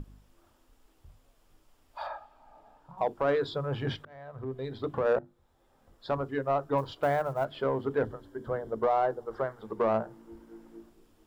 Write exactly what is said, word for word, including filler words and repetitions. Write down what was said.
I'll pray as soon as you stand. Who needs the prayer? Some of you are not going to stand, and that shows the difference between the bride and the friends of the bride.